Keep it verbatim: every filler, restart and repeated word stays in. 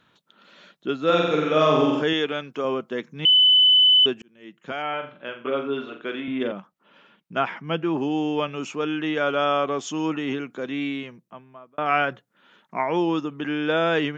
Jazakallahu khairan to our technician, Junaid Khan, and brother Zakaria. Nahmaduhu wa nusalli ala rasulihil kareem. Amma ba'd. A'udhu billahi